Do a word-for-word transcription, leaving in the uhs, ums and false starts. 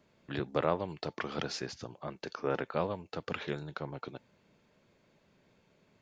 Лібералам та прогресистам, антиклерикалам та прихильникам економічної